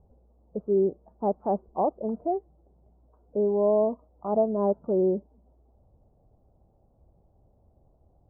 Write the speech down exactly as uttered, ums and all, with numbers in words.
if we if I press Alt Enter, it will automatically